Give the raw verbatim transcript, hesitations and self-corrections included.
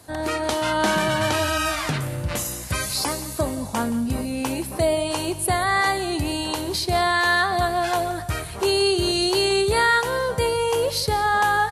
山风黄雨飞在云霄，一样的沙